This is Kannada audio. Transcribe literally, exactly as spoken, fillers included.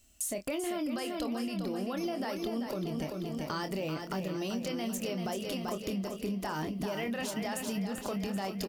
ಸೆಕೆಂಡ್ ಹ್ಯಾಂಡ್ ಬೈಕ್ ತಗೊಂಡಿದ್ದು ಒಳ್ಳೇದಾಯ್ತು ಅನ್ಕೊಂಡಿದ್ದೆ. ಆದ್ರೆ ಅದ್ರ ಮೇಂಟೆನೆನ್ಸ್ ಗೆ ಬೈಕ್ ಕೊಟ್ಟಿದ್ದಕ್ಕಿಂತ ಎರಡರಷ್ಟು ಜಾಸ್ತಿ ದುಡ್ಡು ಕೊಟ್ಟಿದ್ದಾಯ್ತು.